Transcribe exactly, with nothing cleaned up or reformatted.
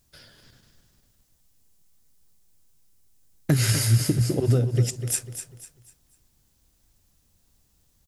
O da gitti.